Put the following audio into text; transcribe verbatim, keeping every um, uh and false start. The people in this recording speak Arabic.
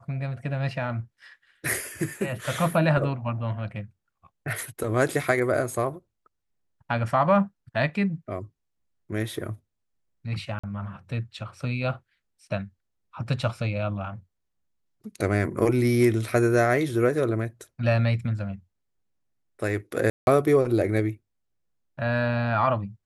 تكون جامد كده ماشي يا عم. الثقافة ليها دور برضه مهما كان. طب هات لي حاجة بقى صعبة. حاجة صعبة متأكد؟ اه ماشي اه. ماشي يا عم، أنا حطيت شخصية. استنى. حطيت شخصية، يلا يا عم. تمام، قول لي الحد ده عايش دلوقتي ولا مات؟ لا، ميت من زمان. طيب آه، عربي ولا أجنبي؟ آه، عربي.